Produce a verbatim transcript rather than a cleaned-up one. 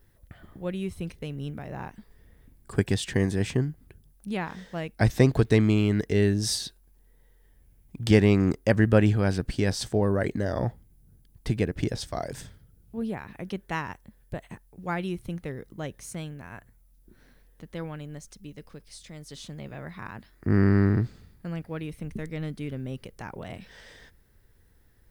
What do you think they mean by that? Quickest transition? Yeah, like... I think what they mean is getting everybody who has a P S four right now to get a P S five. Well, yeah, I get that. But why do you think they're, like, saying that? That they're wanting this to be the quickest transition they've ever had? Mm. And, like, what do you think they're going to do to make it that way?